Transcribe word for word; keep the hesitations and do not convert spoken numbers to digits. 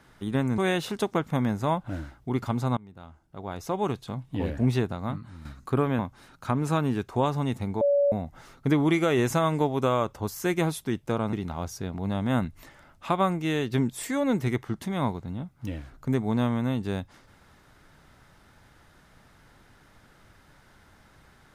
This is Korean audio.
이랬는데 초에 실적 발표하면서 네. 우리 감산합니다라고 아예 써버렸죠. 예. 공시에다가. 음, 음. 그러면 감산이 이제 도화선이 된 거고. 근데 우리가 예상한 것보다 더 세게 할 수도 있다라는 일이 나왔어요. 뭐냐면 하반기에 지금 수요는 되게 불투명하거든요. 예. 근데 뭐냐면은 이제